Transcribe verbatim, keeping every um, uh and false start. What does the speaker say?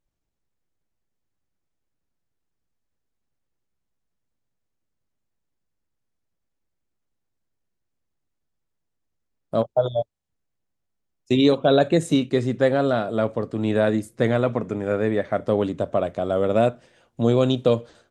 Ojalá. Sí, ojalá que sí, que sí tengan la, la oportunidad y tengan la oportunidad de viajar tu abuelita para acá, la verdad, muy bonito.